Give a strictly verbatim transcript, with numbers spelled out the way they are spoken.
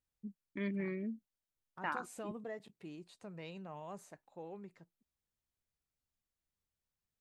Uhum. A Tá. atuação do Brad Pitt também, nossa, cômica.